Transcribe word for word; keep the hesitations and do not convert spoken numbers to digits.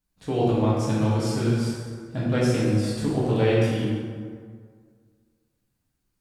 to all the monks and novices, and blessings to all the laity.